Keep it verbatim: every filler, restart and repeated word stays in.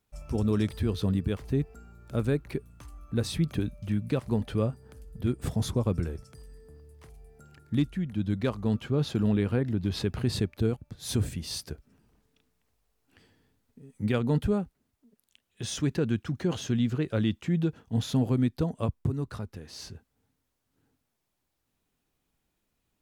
pour nos lectures en liberté avec la suite du Gargantua de François Rabelais. L'étude de Gargantua selon les règles de ses précepteurs sophistes. Gargantua souhaita de tout cœur se livrer à l'étude en s'en remettant à Ponocrates.